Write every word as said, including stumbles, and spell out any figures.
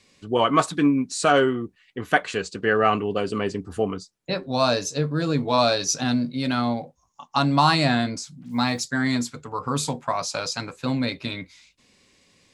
Well, it must have been so infectious to be around all those amazing performers. It was. It really was. And, you know, on my end, my experience with the rehearsal process and the filmmaking,